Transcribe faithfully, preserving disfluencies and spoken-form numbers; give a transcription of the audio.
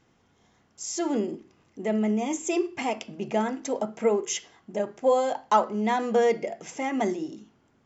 Soon the menacing pack began to approach the poor outnumbered family.